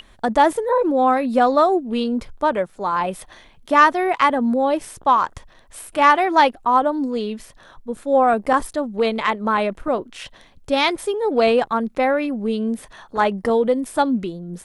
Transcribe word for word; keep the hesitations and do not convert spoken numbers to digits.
A dozen or more yellow-winged butterflies gather at a moist spot, scatter like autumn leaves before a gust of wind at my approach, dancing away on fairy wings like golden sunbeams.